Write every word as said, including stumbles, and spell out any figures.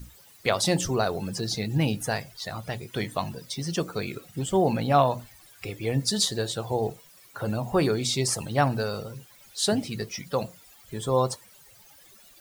表现出来我们这些内在想要带给对方的，其实就可以了。比如说我们要给别人支持的时候，可能会有一些什么样的身体的举动，比如说